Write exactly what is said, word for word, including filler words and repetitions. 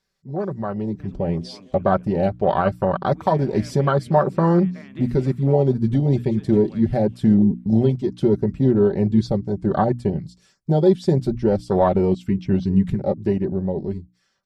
One of my many complaints about the Apple iPhone, I called it a semi-smartphone because if you wanted to do anything to it, you had to link it to a computer and do something through iTunes. Now, they've since addressed a lot of those features, and you can update it remotely.